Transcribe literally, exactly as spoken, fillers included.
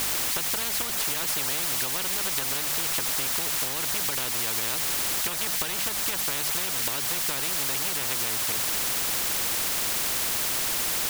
सत्रह सौ छियासी में गवर्नर जनरल की शक्ति को और भी बढ़ा दिया गया क्योंकि परिषद के फैसले बाध्यकारी नहीं रह गए थे।